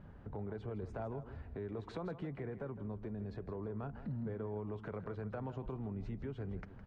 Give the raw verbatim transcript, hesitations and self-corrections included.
Congreso del Estado. Eh, los que son aquí en Querétaro pues no tienen ese problema, uh-huh. pero los que representamos otros municipios, en mi